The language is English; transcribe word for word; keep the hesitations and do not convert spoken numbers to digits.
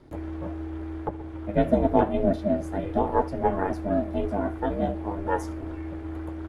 The good thing about English is that you don't have to memorize whether things are feminine or masculine.